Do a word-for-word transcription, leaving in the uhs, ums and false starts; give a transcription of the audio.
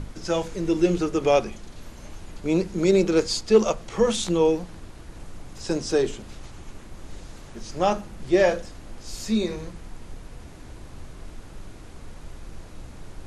itself in the limbs of the body, mean, meaning that it's still a personal sensation. It's not yet seen